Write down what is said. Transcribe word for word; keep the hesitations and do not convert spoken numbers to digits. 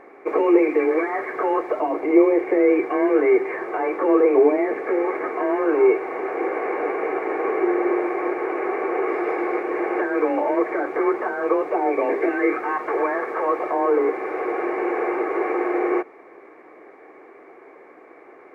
Calling the west coast of U S A only. I'm calling west coast only. Tango, Oscar two, Tango, Tango, five up west coast only.